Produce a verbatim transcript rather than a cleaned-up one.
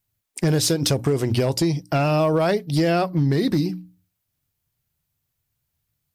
Innocent until proven guilty. All right. Yeah, maybe.